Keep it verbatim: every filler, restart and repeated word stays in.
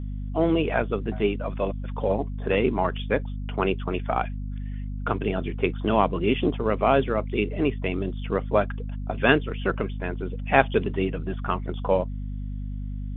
only as of the date of the live call today, March sixth, twenty twenty-five. The company undertakes no obligation to revise or update any statements to reflect events or circumstances after the date of this conference call